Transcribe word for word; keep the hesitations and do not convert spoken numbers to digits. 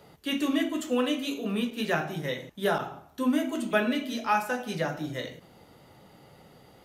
कि तुम्हें कुछ होने की उम्मीद की जाती है या तुम्हें कुछ बनने की आशा की जाती है।